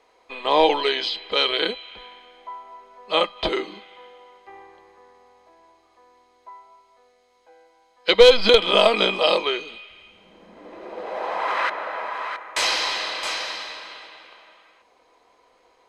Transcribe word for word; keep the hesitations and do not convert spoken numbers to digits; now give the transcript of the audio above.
and Holy Spirit, not two. எபேசியர் நாலு நாலு.